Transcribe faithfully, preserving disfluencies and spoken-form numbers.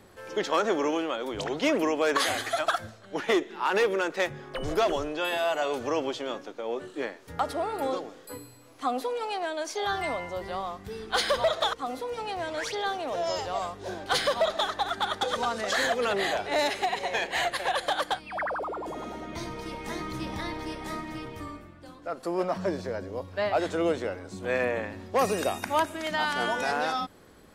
그 저한테 물어보지 말고 여기 물어봐야 되지 않을까요? 우리 아내분한테 누가 먼저야? 라고 물어보시면 어떨까요? 어, 예. 아, 저는 뭐 방송용이면 신랑이 먼저죠. 방송용이면 신랑이 먼저죠. 좋아하네. 충분합니다. 네. 두 분 나와주셔가지고 네. 아주 즐거운 시간이었습니다. 네. 고맙습니다. 고맙습니다. 감사합니다.